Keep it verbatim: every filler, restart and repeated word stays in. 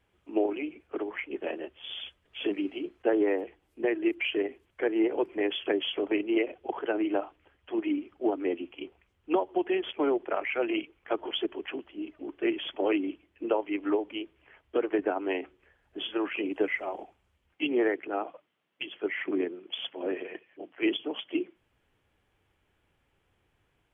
Moli rušni venec. Se vidi, da je najlepše, kar je odnesla iz Slovenije, ohranila tudi v Ameriki. No, potem smo jo vprašali, kako se počuti v tej svoji novi vlogi prve dame Združenih držav. In je rekla, izvršujem svoje obveznosti,